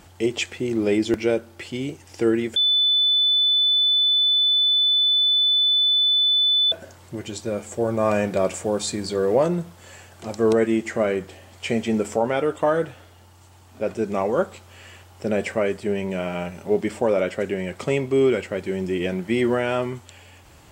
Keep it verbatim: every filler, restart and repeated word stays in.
H P LaserJet P thirty, which is the forty-nine point four C zero one. I've already tried changing the formatter card. That did not work. Then I tried doing, uh, well before that I tried doing a clean boot, I tried doing the N V RAM.